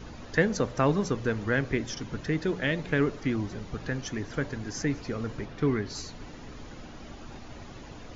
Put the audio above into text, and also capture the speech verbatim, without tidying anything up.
Tens of thousands of them rampaged to potato and carrot fields and potentially threatened the safety of Olympic tourists.